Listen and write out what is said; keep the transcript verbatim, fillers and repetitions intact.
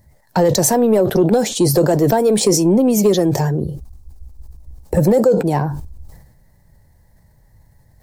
ale czasami miał trudności z dogadywaniem się z innymi zwierzętami. Pewnego dnia